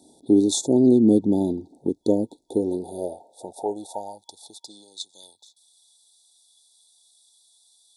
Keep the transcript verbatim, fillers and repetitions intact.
He was a strongly made man with dark curling hair, from forty-five to fifty years of age.